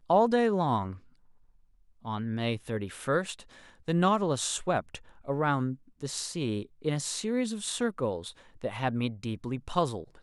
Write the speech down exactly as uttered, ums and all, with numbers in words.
All day long, on May thirty-first, the Nautilus swept around the sea in a series of circles that had me deeply puzzled.